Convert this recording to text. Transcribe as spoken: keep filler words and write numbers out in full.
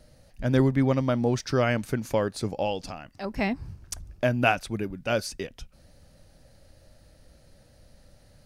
And there would be one of my most triumphant farts of all time. Okay. And that's what it would, that's it.